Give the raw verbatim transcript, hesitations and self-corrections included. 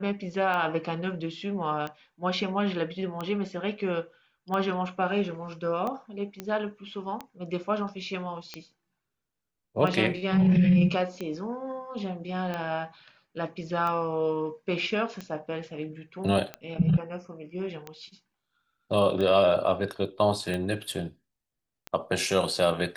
Même pizza avec un œuf dessus, moi, moi chez moi j'ai l'habitude de manger, mais c'est vrai que moi je mange pareil, je mange dehors les pizzas le plus souvent, mais des fois j'en fais chez moi aussi. Moi Ok. j'aime bien les quatre saisons, j'aime bien la, la pizza au pêcheur, ça s'appelle, c'est avec du thon Ouais. et avec un œuf au milieu, j'aime aussi. Non, le- euh, avec le temps, c'est Neptune. La pêcheur, c'est avec